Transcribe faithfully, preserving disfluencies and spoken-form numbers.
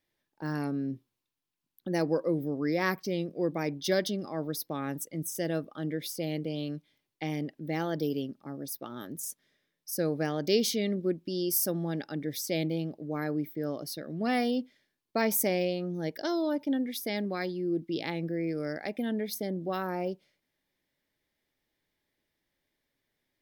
um, that we're overreacting, or by judging our response instead of understanding and validating our response. So validation would be someone understanding why we feel a certain way by saying like, oh, I can understand why you would be angry, or I can understand why